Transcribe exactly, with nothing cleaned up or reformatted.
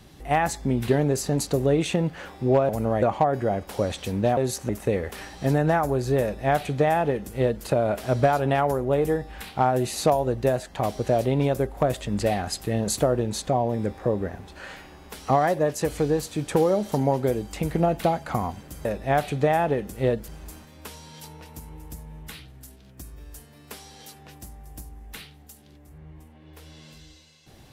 Ask me during this installation what and write the hard drive question. That was there, and then that was it. After that, it, it uh, about an hour later, I saw the desktop without any other questions asked, and it started installing the programs. All right, that's it for this tutorial. For more, go to Tinkernut dot com. After that, it, it